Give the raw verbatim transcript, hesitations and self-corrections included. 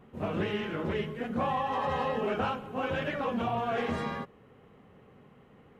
A leader we can call without political noise.